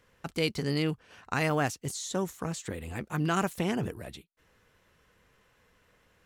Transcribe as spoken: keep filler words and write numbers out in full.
update to the new iOS. It's so frustrating. I'm, I'm not a fan of it, Reggie.